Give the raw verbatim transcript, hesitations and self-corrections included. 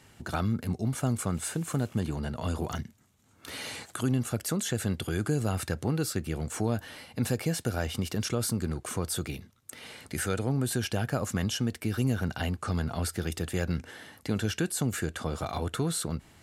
Gramm im Umfang von fünfhundert Millionen Euro an. Grünen-Fraktionschefin Dröge warf der Bundesregierung vor, im Verkehrsbereich nicht entschlossen genug vorzugehen. Die Förderung müsse stärker auf Menschen mit geringeren Einkommen ausgerichtet werden. Die Unterstützung für teure Autos und